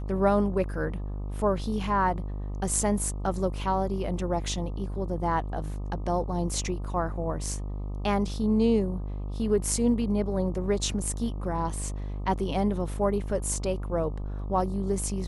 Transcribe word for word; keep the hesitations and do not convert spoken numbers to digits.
The roan whickered, for he had a sense of locality and direction equal to that of a Beltline streetcar horse, and he knew he would soon be nibbling the rich mesquite grass at the end of a forty-foot stake rope while Ulysses